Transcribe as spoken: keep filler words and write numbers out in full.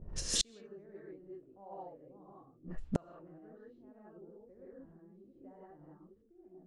She was very busy all day long, but whenever she had a little spare time, she sat down